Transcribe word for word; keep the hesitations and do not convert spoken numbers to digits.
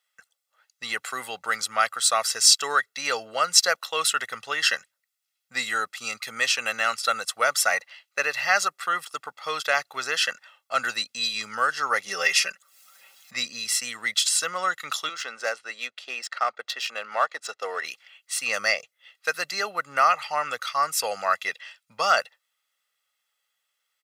The approval brings Microsoft's historic deal one step closer to completion. The European Commission announced on its website that it has approved the proposed acquisition under the E U merger regulation. The E C reached similar conclusions as the U K's Competition and Markets Authority, C M A, that the deal would not harm the console market, but